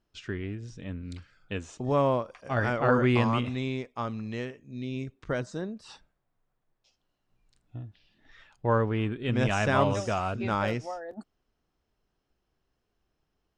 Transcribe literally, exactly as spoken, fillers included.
industries in is well are, uh, are we omni, in the omnipresent? Yeah. Or are we in I mean, the eyeball of God? Nice.